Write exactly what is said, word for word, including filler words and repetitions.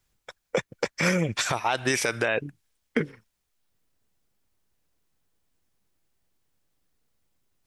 حد يصدقني.